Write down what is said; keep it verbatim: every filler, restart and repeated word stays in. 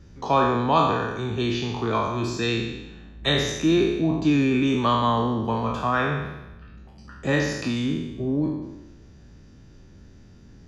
call your mother in Haitian Creole, you say, Est-ce que ou tirili maman? One more time. Est-ce que ou